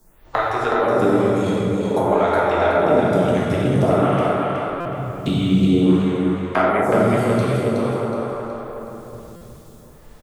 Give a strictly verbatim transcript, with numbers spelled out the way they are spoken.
Antes del partido, como la cantidad de datos que tenía para y a mí fue